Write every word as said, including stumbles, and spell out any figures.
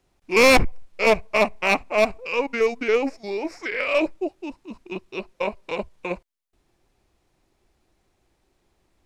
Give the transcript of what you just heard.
Oh, meu Deus do céu!